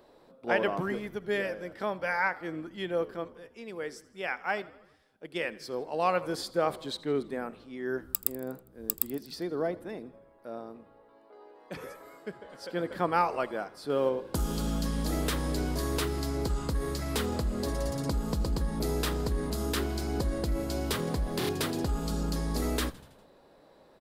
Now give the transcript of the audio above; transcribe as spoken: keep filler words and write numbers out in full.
I had to breathe a bit yeah, and then come back and, you know, come. Anyways, yeah, I, again, so a lot of this stuff just goes down here. Yeah, and if you, you say the right thing, um, it's, it's going to come out like that. So.